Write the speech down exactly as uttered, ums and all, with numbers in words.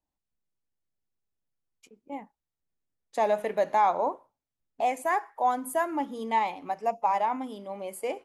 ठीक है, चलो फिर बताओ। ऐसा कौन सा महीना है, मतलब बारह महीनों में से